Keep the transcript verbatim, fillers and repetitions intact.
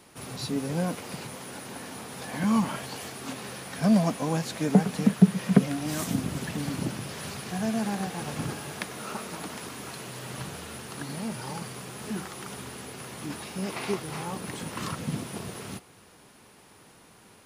See that? All right. Come on. Oh, that's good right there. And now, da da da da da da. Now, you can't get out.